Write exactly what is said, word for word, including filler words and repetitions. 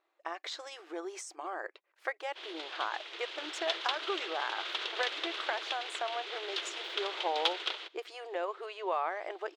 Actually really smart. Forget being hot. Get them to ugly laugh. Ready to crush on someone who makes you feel whole? If you know who you are and what